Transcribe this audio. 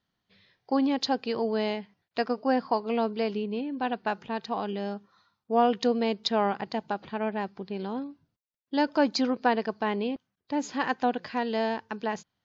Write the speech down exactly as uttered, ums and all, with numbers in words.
Kunya Turkey away, Takakwe Hoglo Bledini, Barapa Plato Worldometer at a Paplora Putilo. Lako Jurupa the Capani, that's how I thought color a blast